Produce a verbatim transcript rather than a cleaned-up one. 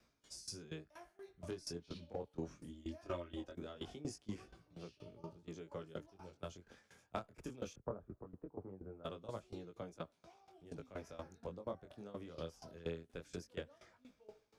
z wysyp botów i trolli i tak dalej chińskich, jeżeli chodzi o aktywność naszych, aktywność naszych polityków międzynarodowa się nie do końca, nie do końca podoba Pekinowi oraz te wszystkie